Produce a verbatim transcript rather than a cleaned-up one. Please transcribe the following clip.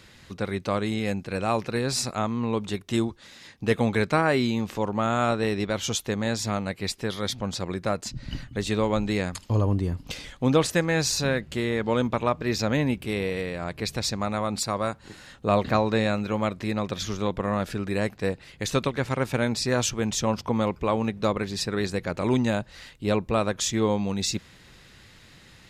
el territori, entre d'altres, amb l'objectiu de concretar i informar de diversos temes en aquestes responsabilitats. Regidor, bon dia. Hola, bon dia. Un dels temes que volem parlar precisament i que aquesta setmana avançava l'alcalde Andreu Martí en el transcurs del programa Fil Directe és tot el que fa referència a subvencions com el Pla Únic d'Obres i Serveis de Catalunya i el Pla d'Acció Municipal